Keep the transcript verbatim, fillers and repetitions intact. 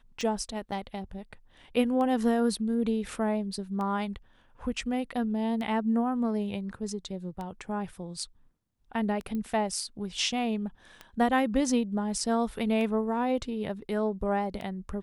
just at that epoch, in one of those moody frames of mind which make a man abnormally inquisitive about trifles, and I confess with shame that I busied myself in a variety of ill-bred and